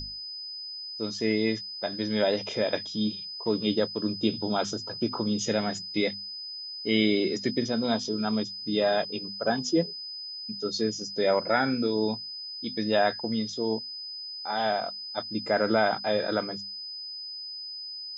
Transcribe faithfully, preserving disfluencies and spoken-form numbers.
Entonces, tal vez me vaya a quedar aquí con ella por un tiempo más hasta que comience la maestría. Eh, estoy pensando en hacer una maestría en Francia, entonces estoy ahorrando y pues ya comienzo a aplicar a la, a, a la maestría